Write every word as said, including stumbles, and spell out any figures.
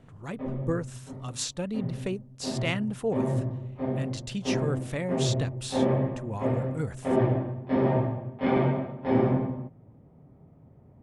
ripe birth of studied fate stand forth, and teach her fair steps to our earth.